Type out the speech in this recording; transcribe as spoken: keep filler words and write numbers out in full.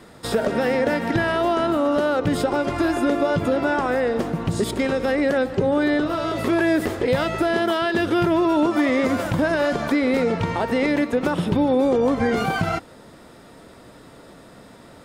غيرك لا والله مش عم تزبط معي، اشكل غيرك والغفرف يا طير الغروبي، هدي عديرة محبوبي.